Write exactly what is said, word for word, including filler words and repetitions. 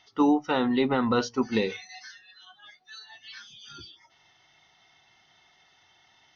two family members to play.